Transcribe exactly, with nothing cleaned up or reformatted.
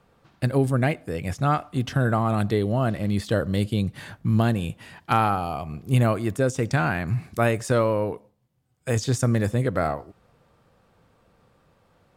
an overnight thing. It's not you turn it on on day one and you start making money. Um, you know, it does take time. Like, so it's just something to think about.